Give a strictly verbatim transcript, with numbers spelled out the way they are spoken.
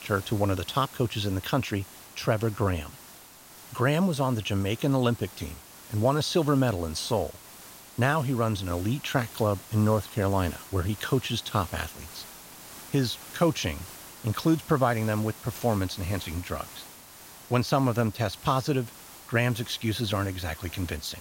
her to one of the top coaches in the country, Trevor Graham. Graham was on the Jamaican Olympic team and won a silver medal in Seoul. Now he runs an elite track club in North Carolina where he coaches top athletes. His coaching includes providing them with performance-enhancing drugs. When some of them test positive, Graham's excuses aren't exactly convincing.